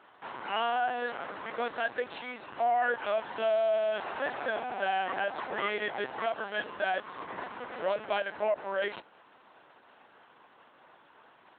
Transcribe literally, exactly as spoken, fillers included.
Uh, because I think she's part of the system that has created this government that's run by the corporation.